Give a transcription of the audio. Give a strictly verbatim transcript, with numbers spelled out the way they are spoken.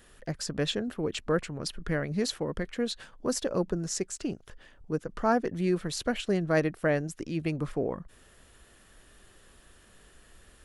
exhibition, for which Bertram was preparing his four pictures, was to open the sixteenth, with a private view for specially invited friends the evening before.